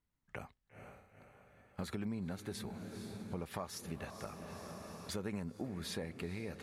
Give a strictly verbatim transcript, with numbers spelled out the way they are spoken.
Han skulle minnas det så, hålla fast vid detta, så att ingen osäkerhet